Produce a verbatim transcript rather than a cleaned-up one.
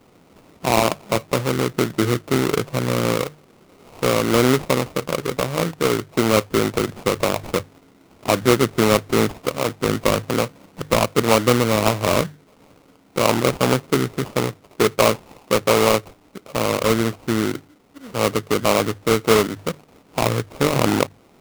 আর একটা হলো যে যেহেতু এখানে মেনলি সমস্যাটা যেটা হয় যে ফিঙ্গারপ্রিন্টের বিষয়টা আছে, আর যেহেতু ফিঙ্গারপ্রিন্ট প্রিন্ট আসলে একটু হাতের মাধ্যমে নেওয়া হয়, তো আমরা সমস্ত কিছু সমস্ত পেপার পেপারওয়ার্ক এজেন্সি আমাদেরকে বাংলাদেশ থেকে করে দিচ্ছে। আর হচ্ছে আমরা